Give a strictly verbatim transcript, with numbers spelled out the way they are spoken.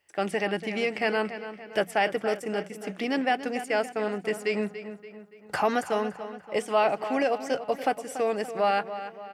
das Ganze relativieren können. Der zweite Platz in der Disziplinenwertung ist ja ausgegangen und deswegen kann man sagen, es war eine coole Abfahrtssaison, es war